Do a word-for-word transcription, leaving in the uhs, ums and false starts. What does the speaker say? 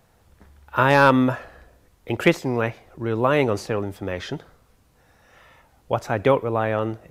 I am increasingly relying on serial information. What I don't rely on